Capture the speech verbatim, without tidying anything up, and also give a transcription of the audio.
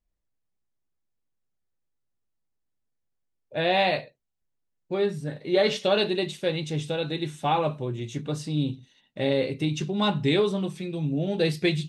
É, pois é. E a história dele é diferente. A história dele fala, pô, de tipo assim. É, tem tipo uma deusa no fim do mundo. A